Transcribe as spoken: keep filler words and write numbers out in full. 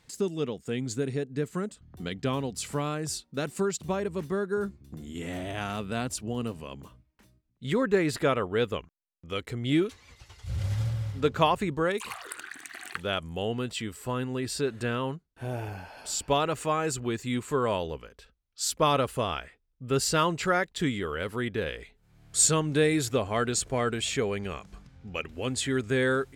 It's the little things that hit different. McDonald's fries, that first bite of a burger, yeah, that's one of them. Your day's got a rhythm. The commute, the coffee break, that moment you finally sit down. Spotify's with you for all of it. Spotify, the soundtrack to your everyday. Some days the hardest part is showing up, but once you're there,